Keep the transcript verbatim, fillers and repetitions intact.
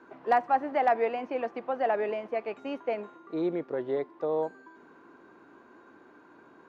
las fases de la violencia y los tipos de la violencia que existen. Y mi proyecto